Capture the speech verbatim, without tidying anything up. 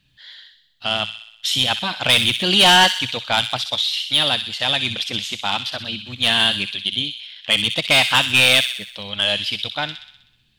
uh, si apa Randy itu lihat gitu kan, pas posisinya lagi saya lagi berselisih paham sama ibunya gitu. Jadi Randy teh kayak kaget gitu. Nah dari situ kan